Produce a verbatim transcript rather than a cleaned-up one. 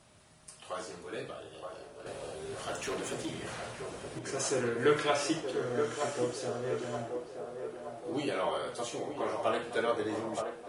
Troisième volet, bah, les, les fractures de fatigue. Donc ça c'est le, le classique euh, qu'on peut observer. De... Oui, alors attention, quand je parlais tout à l'heure des lésions musculaires,